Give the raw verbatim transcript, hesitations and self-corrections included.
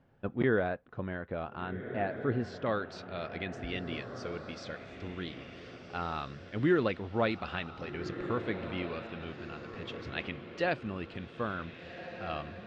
We were at Comerica on at for his start uh, against the Indians, so it would be start three. Um, and we were like right behind the plate. It was a perfect view of the movement on the pitches, and I can definitely confirm um,